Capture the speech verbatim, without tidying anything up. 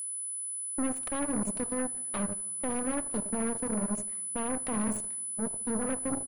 Moscow Institute of Thermal Technology was now tasked with developing